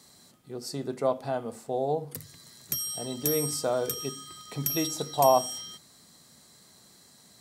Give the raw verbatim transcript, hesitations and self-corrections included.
you'll see the drop hammer fall, and in doing so it completes the path